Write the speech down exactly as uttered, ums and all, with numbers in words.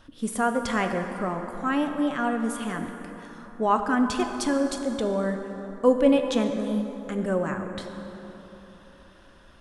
He saw the tiger crawl quietly out of his hammock, walk on tiptoe to the door, open it gently, and go out.